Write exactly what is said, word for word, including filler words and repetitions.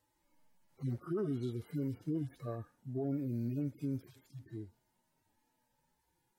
Tom Cruise is a famous movie star born in nineteen sixty-two.